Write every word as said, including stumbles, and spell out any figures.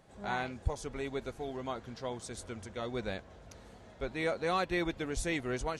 right. and possibly with the full remote control system to go with it. But the the idea with the receiver is once